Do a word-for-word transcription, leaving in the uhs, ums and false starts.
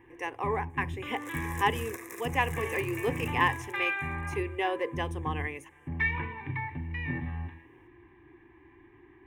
data, or actually, how do you, what data points are you looking at to make, to know that delta monitoring is